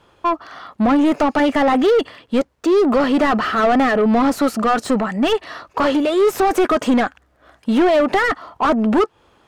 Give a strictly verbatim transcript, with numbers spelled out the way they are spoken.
मैले तपाईका लागि यति गहिरा भावनाहरू महसुस गर्छु भन्ने कहिल्यै सोचेको थिइनँ। यो एउटा अद्भुत